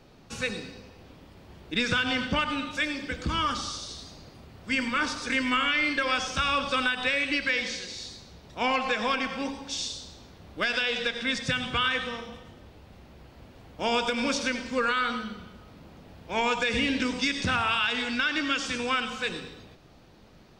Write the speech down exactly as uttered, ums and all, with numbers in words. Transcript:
thing. It is an important thing because we must remind ourselves on a daily basis, all the holy books, whether it's the Christian Bible or the Muslim Quran or the Hindu Gita, are unanimous in one thing.